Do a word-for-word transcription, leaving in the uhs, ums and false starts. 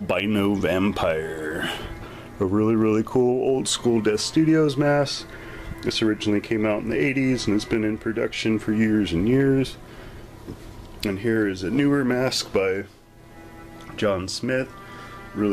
Bino Vampire. A really, really cool old school Death Studios mask. This originally came out in the eighties and it's been in production for years and years. And here is a newer mask by John Smith.